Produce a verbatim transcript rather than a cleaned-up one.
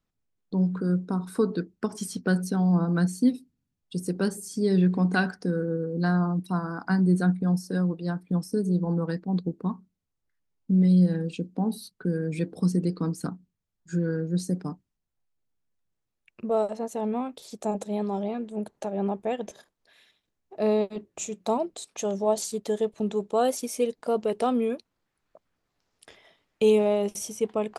Donc, euh, par faute de participation euh, massive, je ne sais pas si euh, je contacte euh, l'un, enfin, un des influenceurs ou bien influenceuses, ils vont me répondre ou pas. Mais euh, je pense que je vais procéder comme ça. Je ne sais pas. Bah, sincèrement, qui tente rien n'a rien, donc t'as rien à perdre. Euh, tu tentes, tu vois s'ils te répondent ou pas. Si c'est le cas, bah, tant mieux. Et euh, si c'est pas le